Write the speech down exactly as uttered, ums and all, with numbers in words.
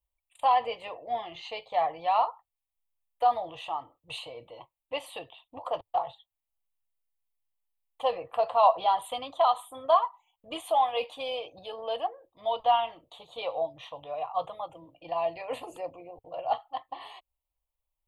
Sadece un, şeker, yağdan oluşan bir şeydi. Ve süt. Bu kadar. Tabii kakao. Yani seninki aslında bir sonraki yılların modern keki olmuş oluyor. Ya adım adım ilerliyoruz ya bu yıllara.